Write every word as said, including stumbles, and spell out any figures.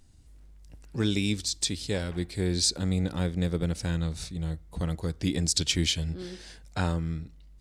relieved to hear, because I mean I've never been a fan of, you know, quote unquote the institution. Mm. Um,